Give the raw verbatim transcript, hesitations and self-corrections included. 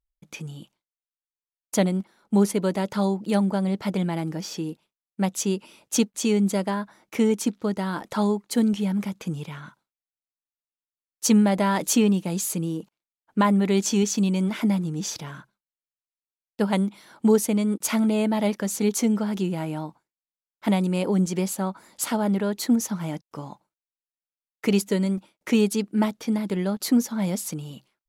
같으니 저는 모세보다 더욱 영광을 받을 만한 것이 마치 집 지은 자가 그 집보다 더욱 존귀함 같으니라. 집마다 지은 이가 있으니 만물을 지으신 이는 하나님이시라. 또한 모세는 장래에 말할 것을 증거하기 위하여 하나님의 온 집에서 사환으로 충성하였고 그리스도는 그의 집 맡은 아들로 충성하였으니